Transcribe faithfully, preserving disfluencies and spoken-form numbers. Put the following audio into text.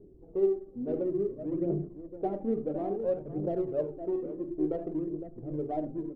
तो मैं सातवीं जवान और अधिकारी डॉक्टर की पूजा के लिए धन्यवाद